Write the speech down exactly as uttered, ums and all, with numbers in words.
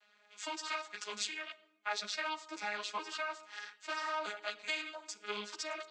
Fotograaf introduceren. Hij zegt zelf dat hij als fotograaf verhalen uit Nederland wil vertellen.